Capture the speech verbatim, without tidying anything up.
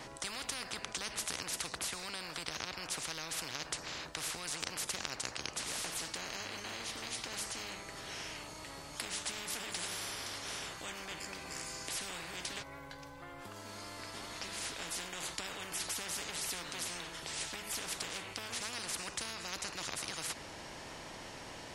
Die Mutter gibt letzte Instruktionen, wie der Abend zu verlaufen hat, bevor sie ins Theater geht. Ja, also da erinnere ich mich, dass die gestiefelt und mit so mit also noch bei uns gesessen ist, so ein bisschen spitz auf der Eckbank. Schwangerles Mutter wartet noch auf ihre